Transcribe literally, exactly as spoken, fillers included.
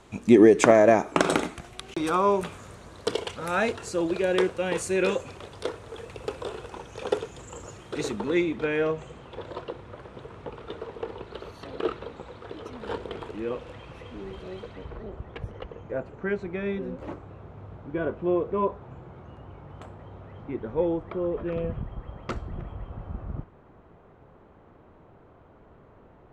get ready to try it out. Y'all, alright, so we got everything set up. It's your bleed valve. Yep. Got the pressure gauge. We got it plugged up. Get the hose plugged in.